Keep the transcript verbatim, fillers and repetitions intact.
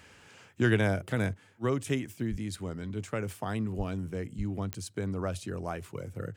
You're going to kind of rotate through these women to try to find one that you want to spend the rest of your life with. Or